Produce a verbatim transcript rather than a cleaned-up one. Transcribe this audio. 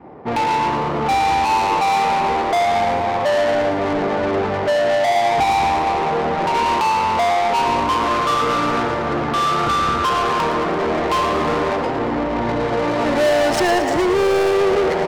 There's a dream